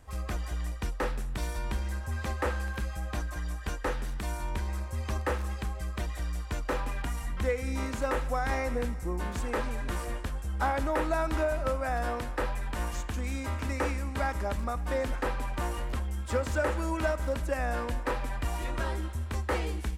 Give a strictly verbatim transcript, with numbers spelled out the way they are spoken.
Days of wine and roses are no longer around. Strictly ragamuffin, just a rule of the town.